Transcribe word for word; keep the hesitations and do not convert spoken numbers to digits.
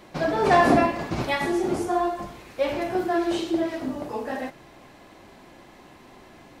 To byl zázrak. Já jsem si myslela, jak jako znám, že všichni tak budou koukat,